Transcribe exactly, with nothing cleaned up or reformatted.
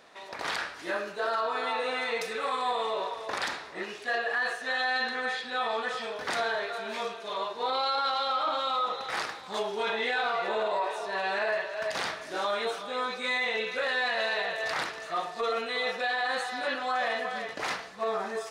يا مداوي جنوب انت الاسد وشلون اشوفك منتظر هو يا ابو حسين لا يصدق البيت خبرني بس من وين